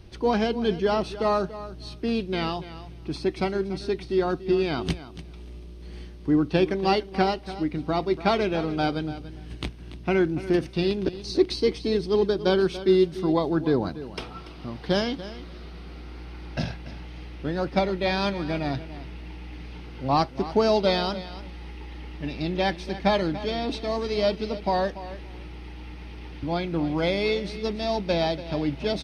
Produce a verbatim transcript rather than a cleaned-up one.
Let's go ahead and adjust our speed now to six hundred sixty R P M. If we were taking light cuts, we can probably cut it at eleven fifteen, but six sixty is a little bit better speed for what we're doing. Okay? Bring our cutter down. We're going to lock the quill down. Going to index the cutter just over the edge of the part. I'm going to raise the mill bed till we just